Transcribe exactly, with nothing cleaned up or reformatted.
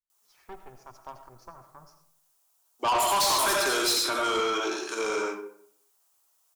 Qu'est-ce qui fait que ça se passe comme ça en France? Bah, en France, en fait, euh, c'est comme... Euh, euh,